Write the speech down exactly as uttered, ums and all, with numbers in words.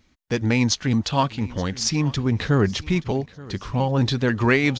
that mainstream talking points seem to encourage people to crawl into their graves